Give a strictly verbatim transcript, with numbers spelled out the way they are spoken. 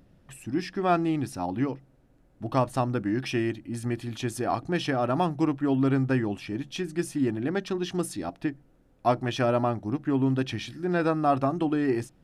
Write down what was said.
sürüş güvenliğini sağlıyor. Bu kapsamda Büyükşehir, İzmit ilçesi Akmeşe-Araman grup yollarında yol şerit çizgisi yenileme çalışması yaptı. Akmeşe-Araman grup yolunda çeşitli nedenlerden dolayı